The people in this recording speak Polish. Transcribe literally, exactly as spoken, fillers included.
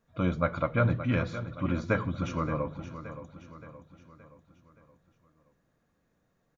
To jest nakrapiany pies, który zdechł zeszłego roku.